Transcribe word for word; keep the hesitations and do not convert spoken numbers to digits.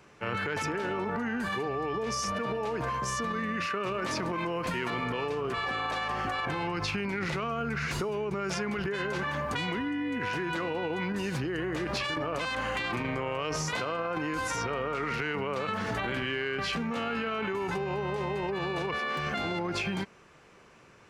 Я хотел бы голос твой слышать вновь и вновь. Очень жаль, что на земле мы живем не вечно, но останется жива вечная любовь. Очень